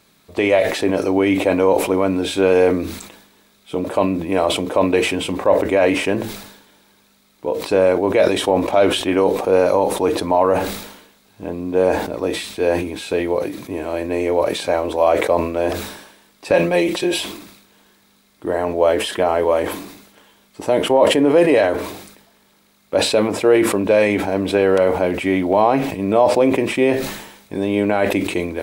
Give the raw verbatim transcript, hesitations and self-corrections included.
De-Xing at the weekend, hopefully when there's um, some con you know some condition, some propagation. But uh, we'll get this one posted up uh, hopefully tomorrow, and uh, at least uh, you can see what you know in here what it sounds like on uh, ten meters ground wave, skywave. So thanks for watching the video. Best seven three from Dave M zero O G Y in North Lincolnshire in the United Kingdom.